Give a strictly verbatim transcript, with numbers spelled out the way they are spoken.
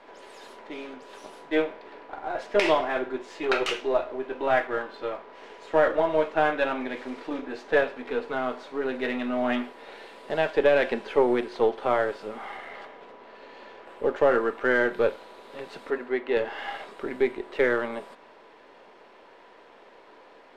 They, I still don't have a good seal with the black, with the Blackburn, so let's try it one more time, then I'm going to conclude this test because now it's really getting annoying. And after that I can throw away this old tire, so or try to repair it, but it's a pretty big, uh, pretty big tear in it.